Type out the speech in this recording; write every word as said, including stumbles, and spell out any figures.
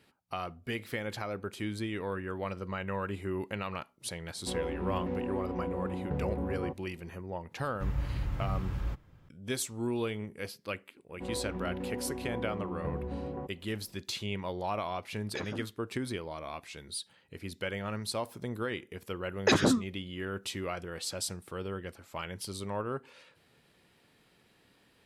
a big fan of Tyler Bertuzzi, or you're one of the minority who, and I'm not saying necessarily you're wrong, but you're one of the minority who don't really believe in him long term, um, this ruling, is like like you said, Brad, kicks the can down the road. It gives the team a lot of options, and it gives Bertuzzi a lot of options. If he's betting on himself, then great. If the Red Wings just need a year to either assess him further or get their finances in order,